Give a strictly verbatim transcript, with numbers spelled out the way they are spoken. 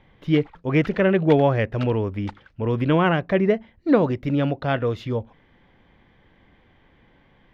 tie ũgĩtĩkana nĩguo wohete mũrũthi. Mũrũthi nĩ warakarire no ũgĩtinia mũkanda ũcio.